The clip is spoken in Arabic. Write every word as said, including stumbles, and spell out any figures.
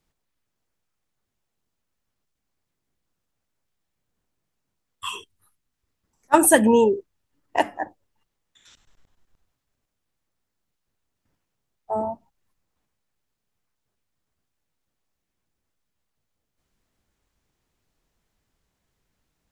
خمسة جنيه. اه.